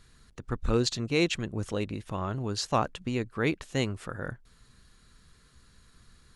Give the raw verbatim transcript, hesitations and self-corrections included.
The proposed engagement with Lady Fawn was thought to be a great thing for her.